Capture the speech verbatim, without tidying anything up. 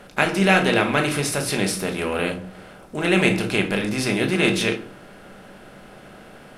Al di là della manifestazione esteriore, un elemento che per il disegno di legge